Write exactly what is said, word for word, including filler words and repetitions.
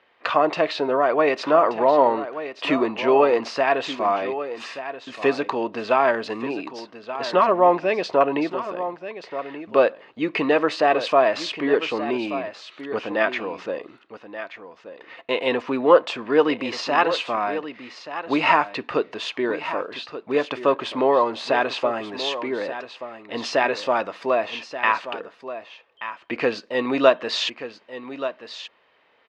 context in the right way, it's not wrong to enjoy and satisfy physical desires and needs. It's not a wrong thing. It's not an evil thing. But you can never satisfy a spiritual need with a natural thing. And if we want to really be satisfied, we have to put the Spirit first. We have to focus more on satisfying the Spirit and satisfy the flesh after. Because and we let this because and we let this